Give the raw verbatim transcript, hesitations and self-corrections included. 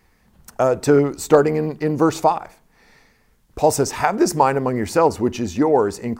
uh, to starting in, in verse five. Paul says, have this mind among yourselves, which is yours in